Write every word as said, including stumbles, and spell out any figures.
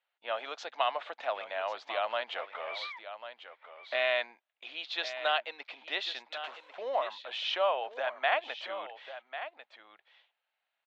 You know, he looks like Mama Fratelli you know, now, as the online joke goes. The online joke goes. And he's just and not in the condition to perform a show of that magnitude. That magnitude.